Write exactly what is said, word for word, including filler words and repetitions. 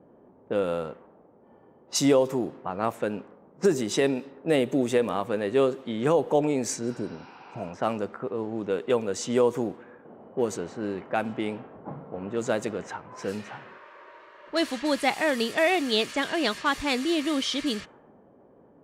的 C O 二 把它分，自己先内部先把它分类，就以后供应食品厂商的客户的用的 C O 二 或者是干冰，我们就在这个厂生产。卫福部在二零二二年将二氧化碳列入食品